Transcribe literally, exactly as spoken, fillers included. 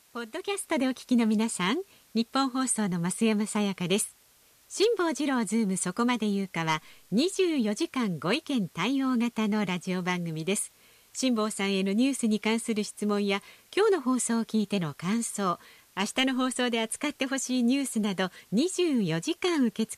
ポッドキャストでお聞きの皆さん、日本放送の増山さやかです。辛坊治郎ズームそこまで言うかはにじゅうよじかんご意見対応型のラジオ番組です。辛坊さんへのニュースに関する質問や今日の放送を聞いての感想、明日の放送で扱ってほしいニュースなどにじゅうよじかん受け付